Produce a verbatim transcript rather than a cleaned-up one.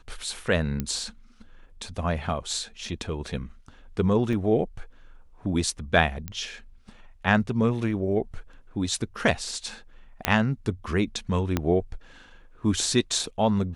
friends to thy house, she told him. The Mouldiwarp, who is the badge, and the Mouldiwarp, who is the crest, and the great Mouldiwarp, who sits on the